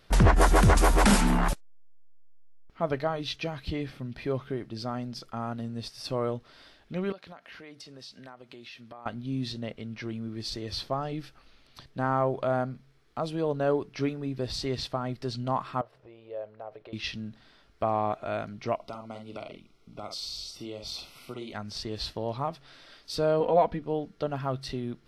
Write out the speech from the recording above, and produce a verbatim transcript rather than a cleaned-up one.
Hi there guys, Jack here from Pure Creative Designs, and in this tutorial I'm going to be looking at creating this navigation bar and using it in Dreamweaver C S five. Now um, as we all know, Dreamweaver C S five does not have the um, navigation bar um, drop down menu that, that C S three and C S four have, so a lot of people don't know how to